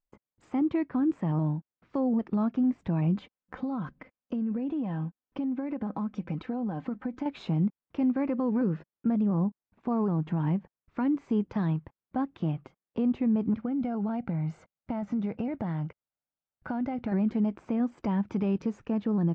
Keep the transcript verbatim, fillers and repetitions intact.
Center console, full with locking storage, clock, in radio, convertible occupant roller for protection, convertible roof, manual, four-wheel drive, front seat type, bucket, intermittent window wipers, passenger airbag. Contact our internet sales staff today to schedule an